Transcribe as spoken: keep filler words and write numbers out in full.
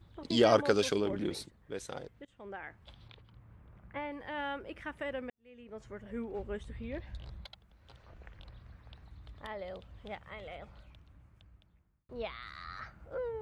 iyi Ja, man, arkadaş dat wordt niks. olabiliyorsun vesaire. Dus vandaar. En um, ik ga verder met Lily, want het wordt heel onrustig hier. Hallo. Ja, hallo. Ja.